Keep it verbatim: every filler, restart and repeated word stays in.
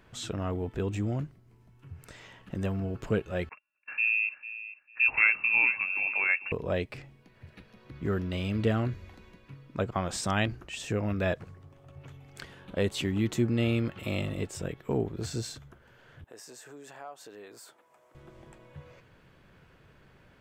So now I will build you one. And then we'll put like put like your name down, like on a sign, showing that it's your YouTube name, and it's like, oh, this is this is whose house it is.